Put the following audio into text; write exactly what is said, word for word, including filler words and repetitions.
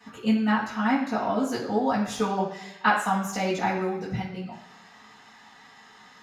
in that time to Oz at all. I'm sure at some stage I will, depending